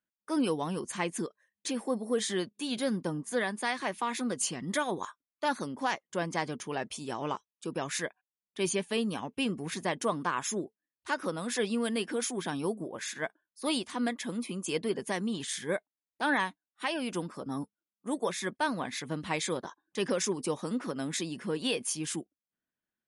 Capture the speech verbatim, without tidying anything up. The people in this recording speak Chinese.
更有网友猜测，这会不会是地震等自然灾害发生的前兆啊？但很快专家就出来辟谣了，就表示这些飞鸟并不是在撞大树，它可能是因为那棵树上有果实，所以它们成群结队的在觅食。当然还有一种可能，如果是傍晚时分拍摄的，这棵树就很可能是一棵叶漆树。